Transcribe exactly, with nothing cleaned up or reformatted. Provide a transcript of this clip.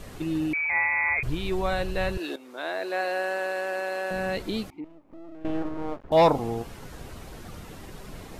ولا الملائكة مقربون